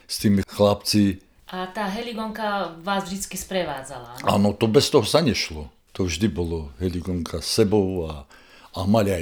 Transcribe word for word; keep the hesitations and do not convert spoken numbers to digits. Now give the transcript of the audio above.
s tými chlapci. A tá heligonka vás vždycky sprevádzala? Áno, to bez toho sa nešlo. To vždy bolo heligonka s sebou a, a mali aj